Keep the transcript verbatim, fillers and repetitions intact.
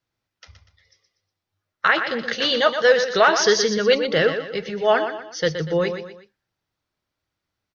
"I can clean up those glasses in the window, if you want," said the boy.